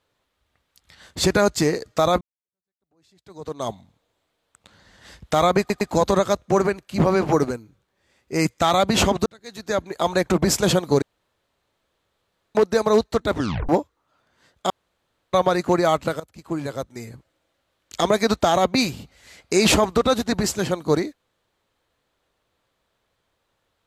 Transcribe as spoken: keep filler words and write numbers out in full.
সেটা হচ্ছে তারাবি বৈশিষ্ট্যগত নাম। তারাবি কত রাকাত পড়বেন, কিভাবে পড়বেন, এই তারাবি শব্দটাকে যদি আপনি আমরা একটু বিশ্লেষণ করি, মধ্যে আমরা উত্তরটা পেব। মারামারি করি আট রাকাত কি কুড়ি রাকাত নিয়ে, আমরা কিন্তু তারাবি এই শব্দটা যদি বিশ্লেষণ করি